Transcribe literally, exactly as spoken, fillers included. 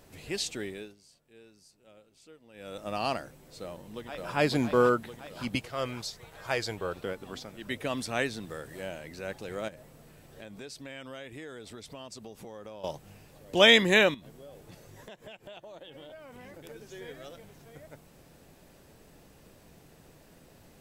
History is is uh, certainly a, an honor. So look at Heisenberg. Look at he becomes Heisenberg. The, the he becomes Heisenberg. Yeah, exactly right. And this man right here is responsible for it all. Blame him. How are you, man? Good to see you, brother.